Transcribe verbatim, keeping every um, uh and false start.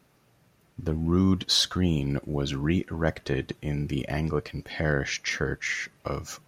The rood screen was re-erected in the Anglican parish church of